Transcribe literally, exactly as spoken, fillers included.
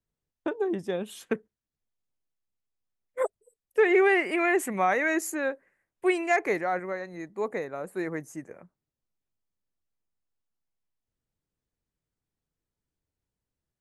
的一件事。对，因为因为什么？因为是不应该给这二十块钱，你多给了，所以会记得。